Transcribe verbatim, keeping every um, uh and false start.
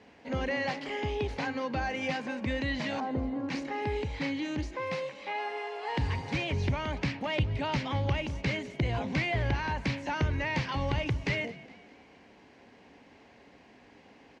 You know that I can't find nobody else as good as you. I need you to stay, need you to stay. I get drunk, wake up, I'm wasted still. I realize the time that I wasted.